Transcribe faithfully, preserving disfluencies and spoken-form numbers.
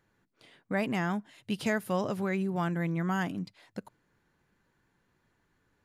Right now, be careful of where you wander in your mind. The